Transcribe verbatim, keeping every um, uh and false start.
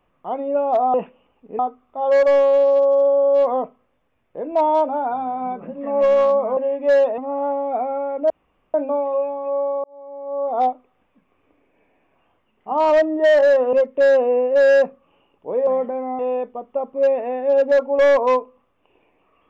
아니라 낙가로로 나나 진노르게 하는 노 아원제 때 보여드는 빠따쁘에 저구로